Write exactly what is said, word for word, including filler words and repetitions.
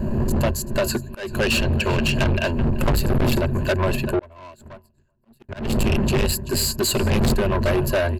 That's that's a great question, George, and, and obviously the question that, that most people want to ask. Once, once you've managed to ingest this, this sort of external data and